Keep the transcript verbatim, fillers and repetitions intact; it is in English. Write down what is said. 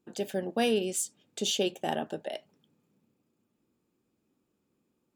different ways to shake that up a bit.